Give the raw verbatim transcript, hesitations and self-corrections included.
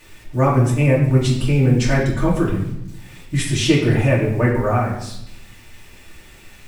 Robin's aunt, when she came and tried to comfort him, used to shake her head and wipe her eyes.